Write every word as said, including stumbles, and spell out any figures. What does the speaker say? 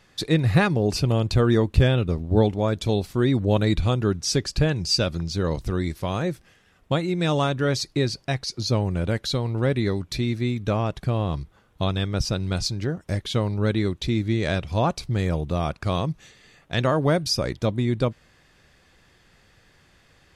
In Hamilton, Ontario, Canada. Worldwide toll-free, one eight hundred six one zero seven zero three five. My email address is x zone at x zone radio t v dot com. On M S N Messenger, x zone radio t v at hotmail dot com. And our website, w w w